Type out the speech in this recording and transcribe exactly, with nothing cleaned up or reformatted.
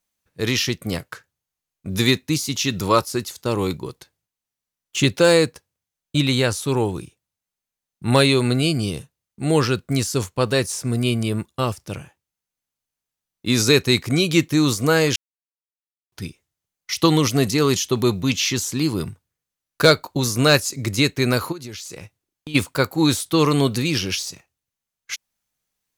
Решетняк. две тысячи двадцать второй год. Читает Илья Суровый. Мое мнение может не совпадать с мнением автора. Из этой книги ты узнаешь, ты, что нужно делать, чтобы быть счастливым, как узнать, где ты находишься и в какую сторону движешься,